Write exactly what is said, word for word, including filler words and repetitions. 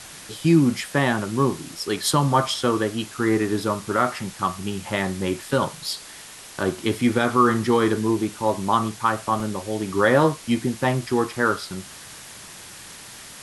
a huge fan of movies, like so much so that he created his own production company, Handmade Films. Like, if you've ever enjoyed a movie called Monty Python and the Holy Grail, you can thank George Harrison.